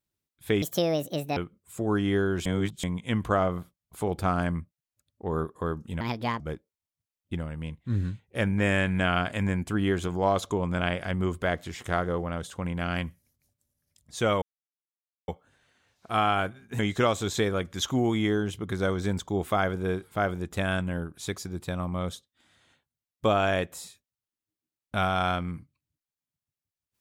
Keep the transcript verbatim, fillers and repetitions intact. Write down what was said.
phase two is, is the four years, you know, doing improv full time or, or, you know, I had a job, but you know what I mean? Mm-hmm. And then, uh, and then three years of law school. And then I, I moved back to Chicago when I was twenty-nine. So, uh, you know, you could also say like the school years, because I was in school five of the, five of the ten or six of the ten almost. But, um,